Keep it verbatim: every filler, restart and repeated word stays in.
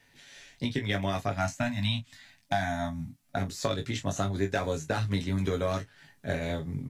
این که میگم موفق هستن یعنی سال پیش مثلا حدود دوازده میلیون دلار